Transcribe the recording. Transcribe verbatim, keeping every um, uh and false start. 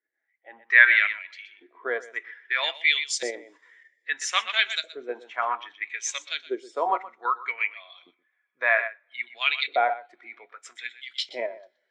and Debbie on my team, Chris, they, they all feel the same. And sometimes that presents challenges because sometimes there's so much work going on that you want to get back to people, but sometimes you can't.